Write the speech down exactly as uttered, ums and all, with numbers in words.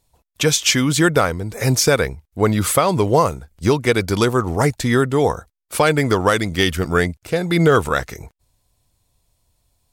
Just choose your diamond and setting. When you've found the one, you'll get it delivered right to your door. Finding the right engagement ring can be nerve-wracking.